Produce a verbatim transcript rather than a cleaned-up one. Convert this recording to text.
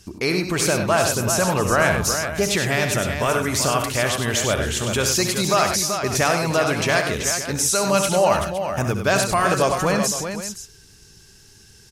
eighty percent less than similar brands. Get your hands on buttery soft cashmere sweaters from just sixty bucks, Italian leather jackets, and so much more. And the best part about Quince?